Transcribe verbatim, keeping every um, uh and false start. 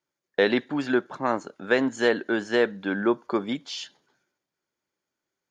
Elle épouse le prince Wenzel Eusèbe de Lobkowicz.